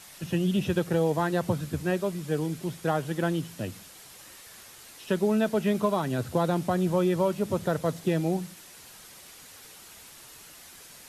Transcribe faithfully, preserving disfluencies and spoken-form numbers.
przyczynili się do kreowania pozytywnego wizerunku Straży Granicznej. Szczególne podziękowania składam pani wojewodzie podkarpackiemu